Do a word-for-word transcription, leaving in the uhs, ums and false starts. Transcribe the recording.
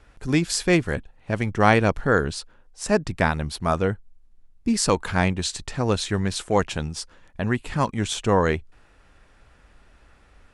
Khalif's favorite, having dried up hers, said to Ghanim's mother, "Be so kind as to tell us your misfortunes, and recount your story."